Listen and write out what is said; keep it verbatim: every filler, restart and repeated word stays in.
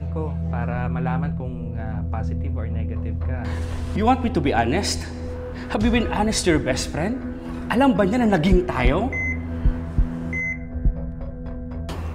ko para malaman kung uh, positive or negative ka. You want me to be honest? Have you been honest to your best friend? Alam ba niya na naging tayo?